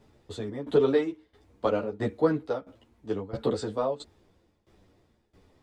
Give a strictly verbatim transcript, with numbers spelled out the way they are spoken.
procedimiento de la ley para rendir cuenta de los gastos reservados